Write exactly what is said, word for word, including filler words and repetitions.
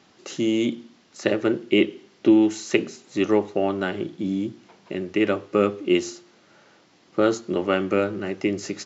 T seven eight two six zero four nine E and date of birth is first November nineteen sixty.